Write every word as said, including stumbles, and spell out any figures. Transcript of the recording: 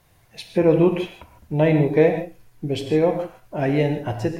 Espero dut, nahi nuke, besteok haien atzetik